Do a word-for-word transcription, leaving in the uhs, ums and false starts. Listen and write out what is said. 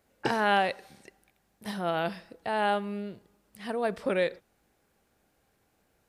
Uh, uh, um, how do I put it?